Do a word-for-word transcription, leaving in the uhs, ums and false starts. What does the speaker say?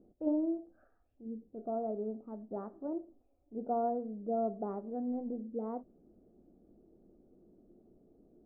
pink. It's because I didn't have black one, because the background is black.